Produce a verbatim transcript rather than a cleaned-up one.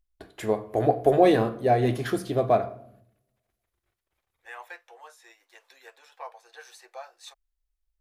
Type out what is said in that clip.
Tu vois, pour moi, pour moi, il y a, un- il y a, il y a quelque chose qui va pas là. Mais en fait, pour moi, c'est il y a deux, il y a deux choses par rapport à ça. Déjà, je sais pas si